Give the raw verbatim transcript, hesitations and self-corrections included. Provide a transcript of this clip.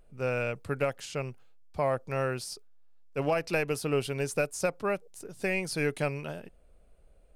the production partners. The white label solution, is that separate thing? So you can... Uh,